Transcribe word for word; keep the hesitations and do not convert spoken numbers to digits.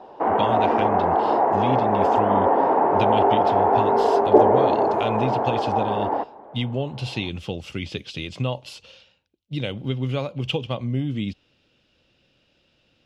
by the hand and leading you through the most beautiful parts of the world. And these are places that are you want to see in full three sixty. It's not, you know, we've we've, we've talked about movies.